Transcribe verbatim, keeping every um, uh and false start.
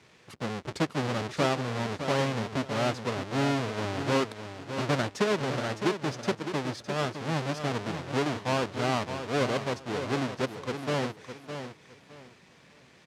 from particularly when I'm traveling on the plane and people ask what I do and where I work. And then I tell them and I get this typical response, man, that's got to be a really hard job. Boy, that must be a really difficult thing.